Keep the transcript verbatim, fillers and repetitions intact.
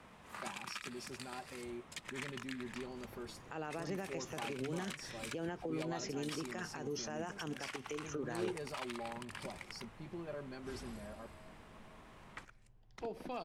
A la base d'aquesta tribuna hi ha una columna cilíndrica adossada amb capitell floral. Oh, fuck.